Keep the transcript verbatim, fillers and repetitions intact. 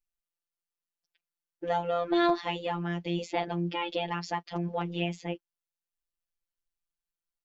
流浪貓係油麻地石龍界嘅垃圾桶搵野食